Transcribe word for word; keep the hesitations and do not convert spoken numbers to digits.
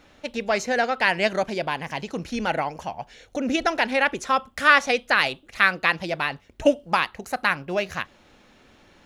กิฟต์วอยเชอร์แล้วก็การเรียกรถพยาบาลนะคะที่คุณพี่มาร้องขอคุณพี่ต้องการให้รับผิดชอบค่าใช้จ่ายทางการพยาบาลทุกบาททุกสตางค์ด้วยค่ะ